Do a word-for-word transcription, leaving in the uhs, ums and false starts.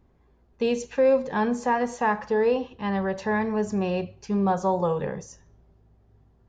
These proved unsatisfactory and a return was made to muzzle loaders.